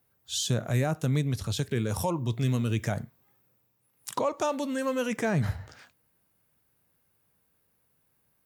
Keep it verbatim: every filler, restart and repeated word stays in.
שהיה תמיד מתחשק לי לאכול בוטנים אמריקאים. כל פעם בוטנים אמריקאים.